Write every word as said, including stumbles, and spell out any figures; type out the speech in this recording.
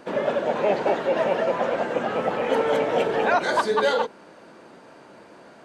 That's it. That